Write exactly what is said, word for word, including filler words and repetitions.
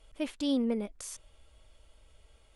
Fifteen minutes.